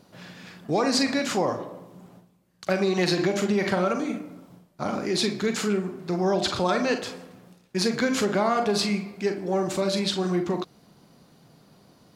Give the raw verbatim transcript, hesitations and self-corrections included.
What is it good for? I mean, is it good for the economy? Uh, is it good for the world's climate? Is it good for God? Does he get warm fuzzies when we proclaim?